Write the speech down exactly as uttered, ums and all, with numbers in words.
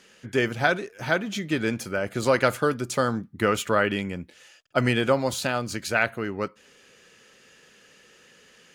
David, how did how did you get into that? Because like I've heard the term ghostwriting, and I mean it almost sounds exactly what